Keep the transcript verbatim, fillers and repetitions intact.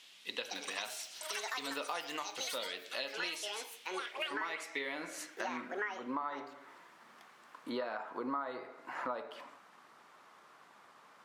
It definitely has, even though I do not prefer it. At least from my experience and with my, yeah, with my like